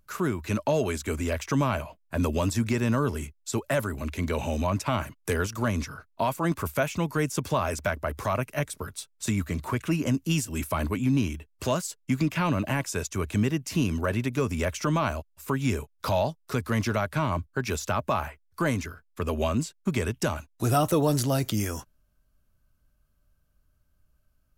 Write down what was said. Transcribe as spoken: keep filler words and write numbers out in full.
Crew can always go the extra mile, and the ones who get in early so everyone can go home on time. There's Grainger, offering professional-grade supplies backed by product experts so you can quickly and easily find what you need. Plus, you can count on access to a committed team ready to go the extra mile for you. Call, click Grainger dot com, or just stop by. Grainger, for the ones who get it done. Without the ones like you.